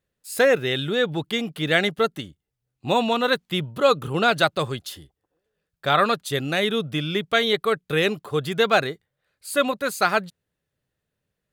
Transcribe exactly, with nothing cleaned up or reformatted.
ସେ railway booking କିରାଣୀ ପ୍ରତି ମୋ ମନରେ ତୀବ୍ର ଘୃଣା ଜାତ ହୋଇଛି, କାରଣ ଚେନ୍ନାଇରୁ ଦିଲ୍ଲୀ ପାଇଁ ଏକ ଟ୍ରେନ୍ ଖୋଜିଦେବାରେ ସେ ମୋତେ ସାହାଯ୍ୟ